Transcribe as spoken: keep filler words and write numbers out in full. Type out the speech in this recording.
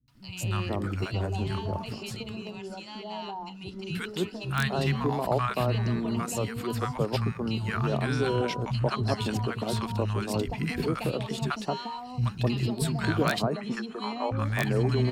Na, Aufgaben, die begleiten mich auch. Ich würde ein Thema aufgreifen, was ihr vor zwei Wochen schon hier angesprochen habt, nämlich dass Microsoft ein neues D P A veröffentlicht hat und in diesem Zuge erreichen mich jetzt auch Meldungen